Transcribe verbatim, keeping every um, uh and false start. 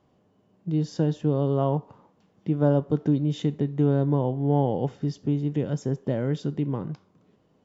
these sites will allow developer to initiate the development of more office space if they assess there is a demand